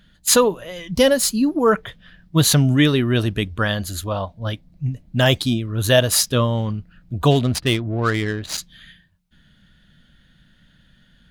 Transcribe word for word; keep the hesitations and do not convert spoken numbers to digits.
So, uh, Dennis, you work with some really, really big brands as well, like Nike, Rosetta Stone, Golden State Warriors.